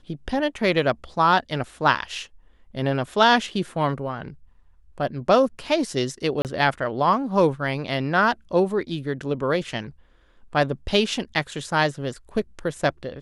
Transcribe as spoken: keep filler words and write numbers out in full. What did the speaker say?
He penetrated a plot in a flash, and in a flash he formed one. But in both cases it was after long hovering and not over-eager deliberation, by the patient exercise of his quick perceptive.